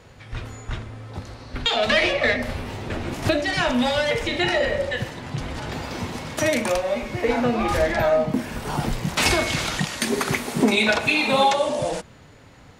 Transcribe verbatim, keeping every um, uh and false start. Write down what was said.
Oh, they're here. Good job, boys. You did it. There you go. They don't need our help. Need a eagle.